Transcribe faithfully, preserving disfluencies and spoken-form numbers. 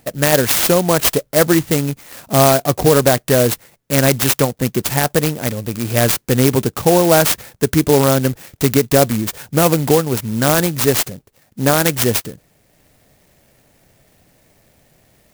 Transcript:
It matters so much to everything uh, a quarterback does, and I just don't think it's happening. I don't think he has been able to coalesce the people around him to get W's. Melvin Gordon was non-existent, non-existent.